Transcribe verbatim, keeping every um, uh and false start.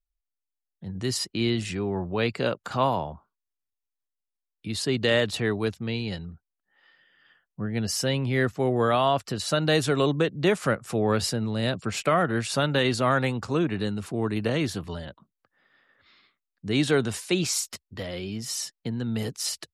And this is your wake-up call. You see Dad's here with me, and we're going to sing here before we're off. To Sundays are a little bit different for us in Lent. For starters, Sundays aren't included in the forty days of Lent. These are the feast days in the midst